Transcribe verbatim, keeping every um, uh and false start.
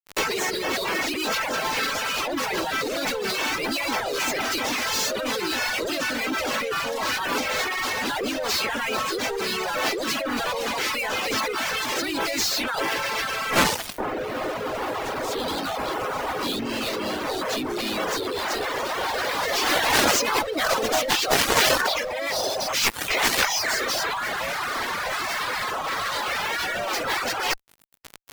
ベースのドッキリ。今回はどのようにベニヤ板を設置、その上に強力粘着テープを貼る。何も知らない通行人は工事現場を持ってやってきてついてしまう。その名も人間ゴキブリゾロゾロ。すごいなこのセッション。